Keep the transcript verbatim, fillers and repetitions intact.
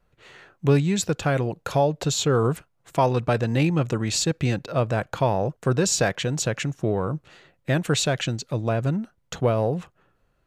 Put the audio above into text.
We'll use the title Called to Serve, followed by the name of the recipient of that call for this section, section four, and for sections eleven, twelve,